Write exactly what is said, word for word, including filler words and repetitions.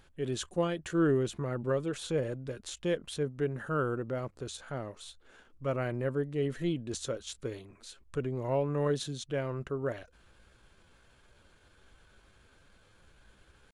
It is quite true, as my brother said, that steps have been heard about this house, but I never gave heed to such things, putting all noises down to rats.